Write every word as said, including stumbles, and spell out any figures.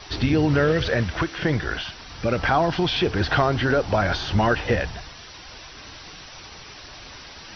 steel nerves and quick fingers, but a powerful ship is conjured up by a smart head.